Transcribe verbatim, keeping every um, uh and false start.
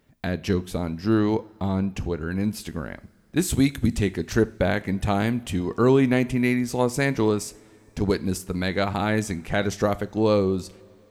at Jokes on Drew on Twitter and Instagram. This week, we take a trip back in time to early nineteen eighties Los Angeles to witness the mega highs and catastrophic lows